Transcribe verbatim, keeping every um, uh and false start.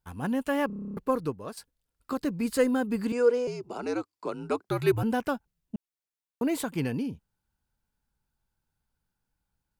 सामान्यतया पर्दो बस कतै बिचैमा बिग्रियो रे भनेर कन्डक्टरले भन्दा त हुनै सकिन नि।